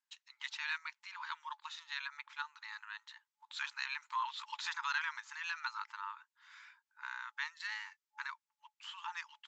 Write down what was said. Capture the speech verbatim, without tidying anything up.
Geç evlenmek değil o ya, moruklaşınca evlenmek falandır yani bence. otuz yaşında evlenmek, otuz yaşına kadar evlenmezsen evlenme zaten abi. Ee, bence hani otuz hani